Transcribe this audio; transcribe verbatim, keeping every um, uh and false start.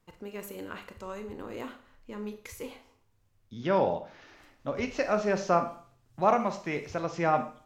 että mikä siinä on ehkä toiminut ja, ja miksi? Joo, no itse asiassa varmasti sellaisia